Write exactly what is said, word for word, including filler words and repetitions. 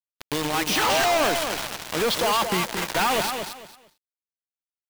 Blue line, short! Oh, just off. Dallas